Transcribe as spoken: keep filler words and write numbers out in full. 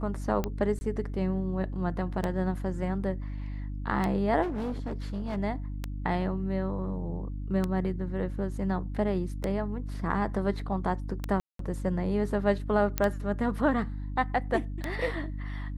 aconteceu algo parecido, que tem um, uma temporada na fazenda. Aí era meio chatinha, né? Aí o meu, meu marido virou e falou assim, não, peraí, isso daí é muito chato, eu vou te contar tudo que tá acontecendo aí, você pode pular pra próxima temporada.